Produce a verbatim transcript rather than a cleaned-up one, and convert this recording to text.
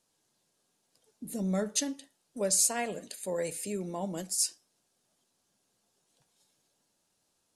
The merchant was silent for a few moments.